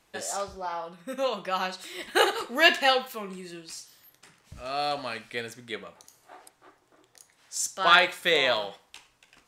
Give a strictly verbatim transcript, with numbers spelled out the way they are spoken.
That was loud. Oh gosh. Rip headphone users. Oh my goodness, we give up. Spike, Spike fail.